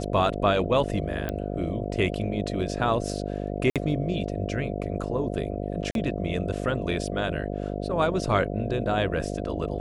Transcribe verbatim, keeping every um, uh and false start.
bought by a wealthy man who, taking me to his house, gave me meat and drink and clothing, and treated me in the friendliest manner. So I was heartened, and I rested a little.